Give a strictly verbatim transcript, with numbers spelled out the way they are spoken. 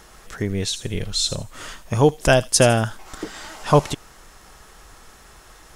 previous videos. So I hope that uh, helped you.